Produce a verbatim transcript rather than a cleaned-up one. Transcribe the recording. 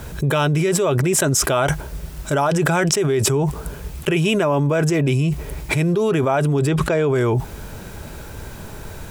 गांधीअ जो अग्नि संस्कार राजघाट जे वेझो टीह नवंबर जे ॾींहुं हिंदू रिवाज मूजिबि कयो वियो।